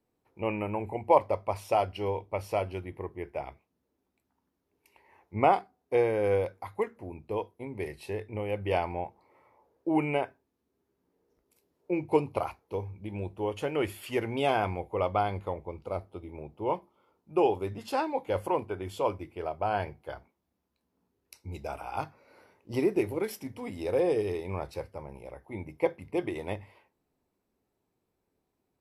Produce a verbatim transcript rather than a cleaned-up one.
non, non comporta passaggio, passaggio di proprietà. Ma eh, a quel punto invece noi abbiamo un, un contratto di mutuo, cioè noi firmiamo con la banca un contratto di mutuo dove diciamo che a fronte dei soldi che la banca mi darà, glieli devo restituire in una certa maniera. Quindi capite bene